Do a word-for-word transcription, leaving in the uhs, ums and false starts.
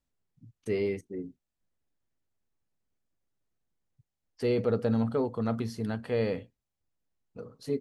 Sí, sí. Sí, pero tenemos que buscar una piscina que... Sí,